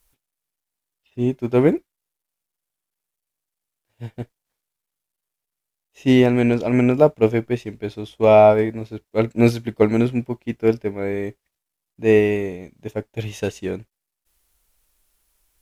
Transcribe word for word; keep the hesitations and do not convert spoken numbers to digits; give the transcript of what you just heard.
Sí, ¿tú también? Sí, al menos, al menos la profe pues sí empezó suave, nos, es- al- nos explicó al menos un poquito del tema de, de, de factorización.